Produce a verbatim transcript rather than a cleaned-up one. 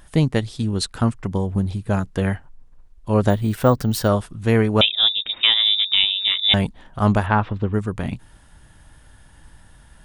think that he was comfortable when he got there, or that he felt himself very well on behalf of the riverbank.